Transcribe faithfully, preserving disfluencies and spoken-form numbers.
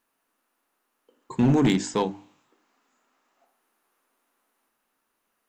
건물이 있어.